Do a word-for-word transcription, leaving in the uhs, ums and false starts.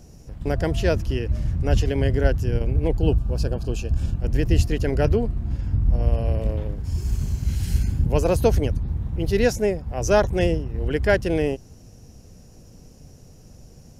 На Камчатке начали мы играть, ну, клуб, во всяком случае, в две тысячи третьем году. Возрастов нет. Интересный, азартный, увлекательный.